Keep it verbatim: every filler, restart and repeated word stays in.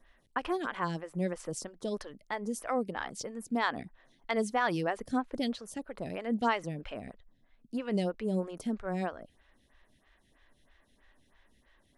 I cannot have his nervous system jolted and disorganized in this manner, and his value as a confidential secretary and adviser impaired, even though it be only temporarily.